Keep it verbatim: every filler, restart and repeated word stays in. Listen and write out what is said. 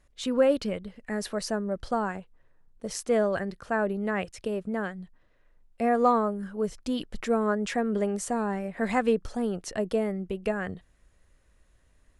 She waited, as for some reply. The still and cloudy night gave none. Ere long, with deep-drawn trembling sigh, her heavy plaint again begun.